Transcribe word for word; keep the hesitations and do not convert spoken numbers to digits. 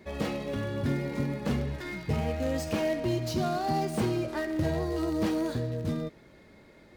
Beggars can't be choosy, I know.